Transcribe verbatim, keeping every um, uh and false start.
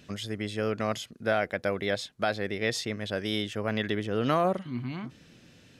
Doncs divisió d'honors de categories base, diguéssim, és a dir, juvenil divisió d'honor, uh-huh.